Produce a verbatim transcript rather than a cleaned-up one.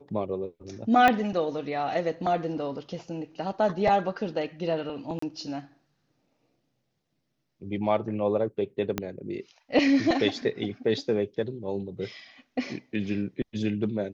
mu aralarında? Mardin'de olur ya. Evet, Mardin'de olur kesinlikle. Hatta Diyarbakır da girer onun içine. Bir Mardinli olarak bekledim yani. Bir ilk beşte ilk beşte beklerim de olmadı. Üzül, üzüldüm yani.